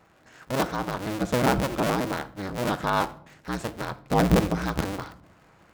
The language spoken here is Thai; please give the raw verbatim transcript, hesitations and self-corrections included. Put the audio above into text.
มูลค่าบาทหนึ่งก็ซื้อละหุ้นก็ร้อยบาทเนี่ยมูลค่าห้าสิบบาทร้อยหุ้นก็ห้าพันบาท